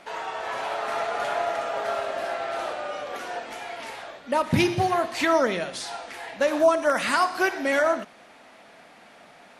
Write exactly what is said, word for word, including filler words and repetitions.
Now, people are curious. They wonder, how could Mayor